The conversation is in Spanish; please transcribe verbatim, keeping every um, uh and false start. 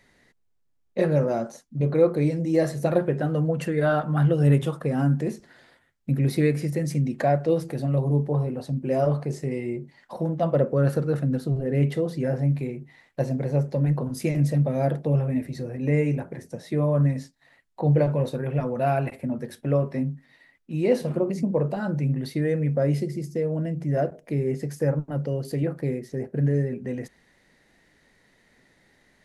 Es verdad, yo creo que hoy en día se están respetando mucho ya más los derechos que antes. Inclusive existen sindicatos que son los grupos de los empleados que se juntan para poder hacer defender sus derechos y hacen que las empresas tomen conciencia en pagar todos los beneficios de ley, las prestaciones, cumplan con los horarios laborales, que no te exploten. Y eso creo que es importante. Inclusive en mi país existe una entidad que es externa a todos ellos, que se desprende del, del